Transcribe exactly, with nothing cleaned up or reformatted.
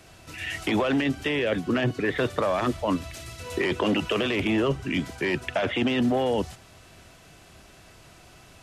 Igualmente, algunas empresas trabajan con eh, conductor elegido, y eh, asimismo